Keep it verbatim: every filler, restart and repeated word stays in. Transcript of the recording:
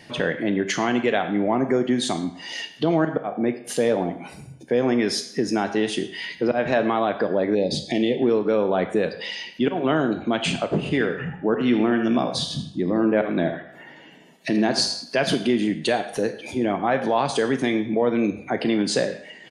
and you're trying to get out and you want to go do something, don't worry about make, failing. Failing is, is not the issue, because I've had my life go like this, and it will go like this. You don't learn much up here. Where do you learn the most? You learn down there. And that's, that's what gives you depth. That, you know, I've lost everything more than I can even say.